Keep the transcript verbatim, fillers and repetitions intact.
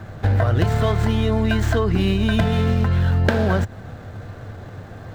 Falei sozinho e sorri com as